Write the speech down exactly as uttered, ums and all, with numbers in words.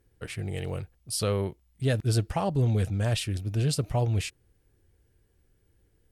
or shooting anyone. So yeah, there's a problem with mass shootings, but there's just a problem with sh-